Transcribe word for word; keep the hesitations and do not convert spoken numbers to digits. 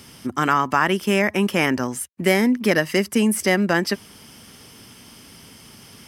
on all body care and candles. Then get a fifteen stem bunch of